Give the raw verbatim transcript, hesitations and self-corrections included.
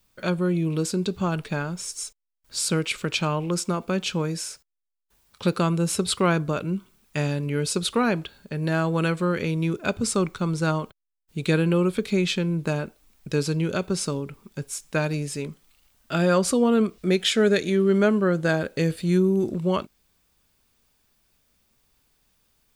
Wherever you listen to podcasts, search for Childless Not by Choice, click on the subscribe button, and you're subscribed. And now whenever a new episode comes out, you get a notification that there's a new episode. It's that easy. I also want to make sure that you remember that if you want